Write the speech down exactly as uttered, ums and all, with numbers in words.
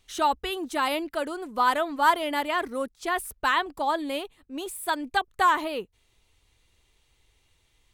Shopping जायंटकडून वारंवार येणाऱ्या रोजच्या स्पॅम कॉलने मी संतप्त आहे.